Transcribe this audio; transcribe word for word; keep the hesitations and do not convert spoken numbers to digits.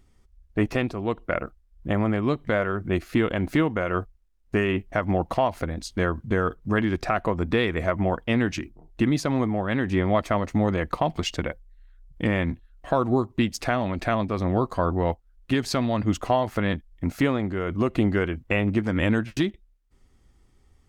they tend to look better. And when they look better, they feel and feel better, they have more confidence. They're they're ready to tackle the day. They have more energy. Give me someone with more energy and watch how much more they accomplish today. And hard work beats talent when talent doesn't work hard. Well, give someone who's confident and feeling good, looking good, and give them energy.